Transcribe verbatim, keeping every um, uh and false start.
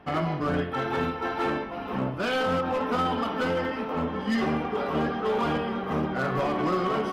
I'm breaking. There will come a day you will fade away, and what will it